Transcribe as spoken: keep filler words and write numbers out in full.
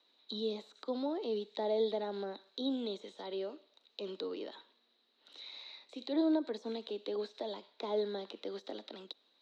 y es cómo evitar el drama innecesario en tu vida. Si tú eres una persona que te gusta la calma, que te gusta la tranquilidad,